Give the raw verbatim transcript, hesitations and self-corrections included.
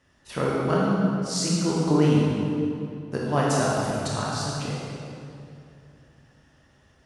Throw one single gleam that lights up the entire subject.